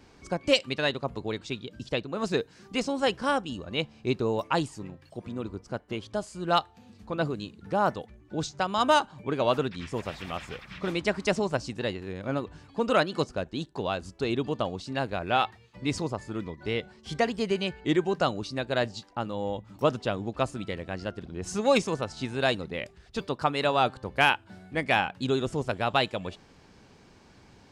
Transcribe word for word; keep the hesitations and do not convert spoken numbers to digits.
使ってメタナイトカップ攻略していきたいと思います。で、その際、カービィはね、えっと、アイスのコピー能力使ってひたすら、こんな風にガードをしたまま、俺がワドルディ操作します。これめちゃくちゃ操作しづらいですね。あの、コントローラーにこ使っていっこはずっと L ボタンを押しながら、で、操作するので、左手でね、L ボタンを押しながら、あのー、ワドちゃん動かすみたいな感じになってるので、すごい操作しづらいので、ちょっとカメラワークとか、なんか、いろいろ操作がばいかもしれない。